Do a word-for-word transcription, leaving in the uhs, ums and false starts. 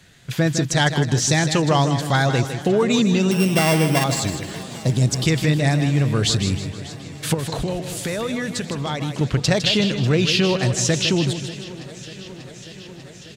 Offensive tackle DeSanto Rollins filed a forty million dollars lawsuit against Kiffin and the university for, quote, failure to provide equal protection, racial, and sexual